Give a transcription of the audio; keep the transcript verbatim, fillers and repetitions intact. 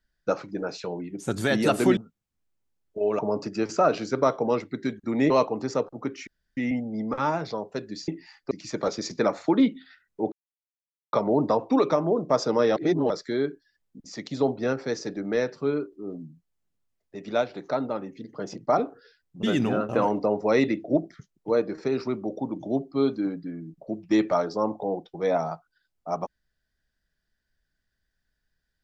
d'Afrique des Nations, oui. Ça devait être la folie. Oh, comment te dire ça? Je ne sais pas comment je peux te donner, raconter ça pour que tu aies une image, en fait, de ce qui s'est passé. C'était la folie au Cameroun, dans tout le Cameroun, pas seulement à Yaoundé, parce que ce qu'ils ont bien fait, c'est de mettre euh, des villages de Cannes dans les villes principales, oui, d'envoyer des groupes, ouais, de faire jouer beaucoup de groupes, de, de groupes D, par exemple, qu'on retrouvait à, à